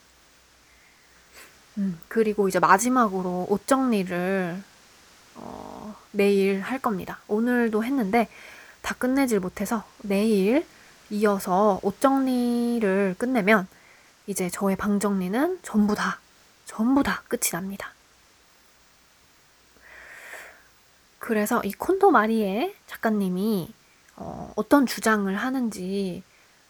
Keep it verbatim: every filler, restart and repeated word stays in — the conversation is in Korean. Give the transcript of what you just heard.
음 그리고 이제 마지막으로 옷 정리를 어 내일 할 겁니다. 오늘도 했는데 다 끝내질 못해서 내일 이어서 옷 정리를 끝내면 이제 저의 방 정리는 전부 다 전부 다 끝이 납니다. 그래서 이 콘도마리에 작가님이 어, 어떤 주장을 하는지